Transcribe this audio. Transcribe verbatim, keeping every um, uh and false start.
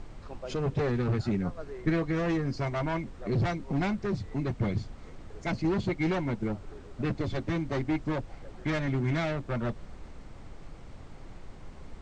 son ustedes los vecinos. Creo que hoy en San Ramón es un antes, un después. Casi doce kilómetros de estos setenta y pico quedan iluminados con